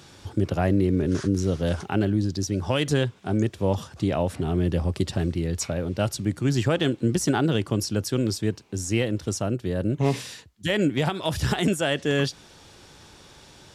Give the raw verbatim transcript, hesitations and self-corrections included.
mit reinnehmen in unsere Analyse. Deswegen heute am Mittwoch die Aufnahme der Hockeytime D L zwei. Und dazu begrüße ich heute ein bisschen andere Konstellationen. Es wird sehr interessant werden. Hm. Denn wir haben auf der einen Seite